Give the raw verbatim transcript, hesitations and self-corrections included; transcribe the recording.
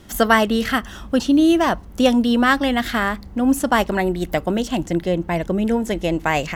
สบายดีค่ะโอ้ยที่นี่แบบเตียงดีมากเลยนะคะนุ่มสบายกำลังดีแต่ก็ไม่แข็งจนเกินไปแล้วก็ไม่นุ่มจนเกินไปค่ะ